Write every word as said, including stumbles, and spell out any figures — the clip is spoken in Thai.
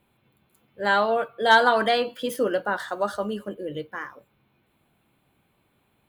แล้ว แล้วเราได้พิสูจน์หรือเปล่าคะว่า เขามีคนอื่นหรือเปล่า?